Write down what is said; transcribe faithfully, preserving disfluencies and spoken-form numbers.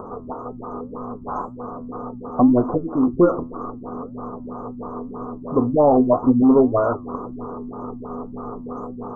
I'm going to take and put the ball up in the middle there.